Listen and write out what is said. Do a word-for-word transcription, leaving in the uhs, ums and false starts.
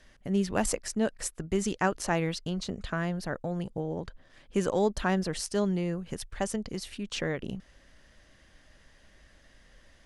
In these Wessex nooks, the busy outsider's ancient times are only old. His old times are still new, his present is futurity.